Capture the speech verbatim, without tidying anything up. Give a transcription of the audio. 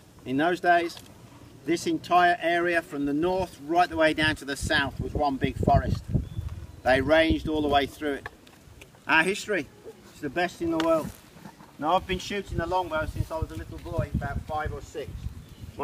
In those days, this entire area from the north right the way down to the south was one big forest. They ranged all the way through it. Our history is the best in the world. Now, I've been shooting the longbow since I was a little boy, about five or six.